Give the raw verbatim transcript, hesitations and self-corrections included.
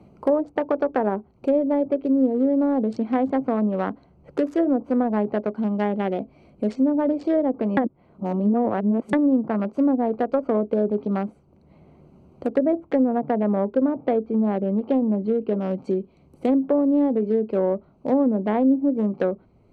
こうしたことから、経済的に余裕のある支配者層には、複数の妻がいたと考えられ、吉野ヶ里集落に身の割れさんにんかの妻がいたと想定できます。特別区の中でも奥まった位置にあるにけんの住居のうち、先方にある住居を王の第二夫人と